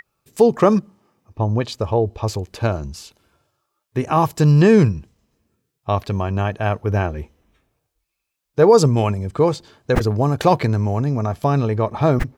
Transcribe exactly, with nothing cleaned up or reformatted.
fulcrum upon which the whole puzzle turns. The afternoon after my night out with Ali. There was a morning, of course. There was a one o'clock in the morning when I finally got home.